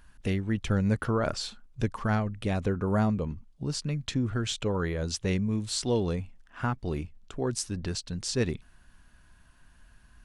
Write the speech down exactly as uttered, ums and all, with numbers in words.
They returned the caress. The crowd gathered around them, listening to her story as they moved slowly, happily, towards the distant city.